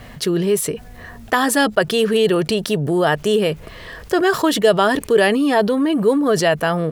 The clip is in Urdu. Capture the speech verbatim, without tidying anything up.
چولہے سے تازہ پکی ہوئی روٹی کی بو آتی ہے تو میں خوشگوار پرانی یادوں میں گم ہو جاتا ہوں۔